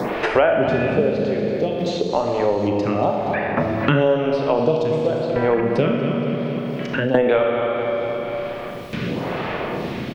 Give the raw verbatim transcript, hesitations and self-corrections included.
fret, which is the first two dots on your guitar, and or dotted frets on your guitar, and then go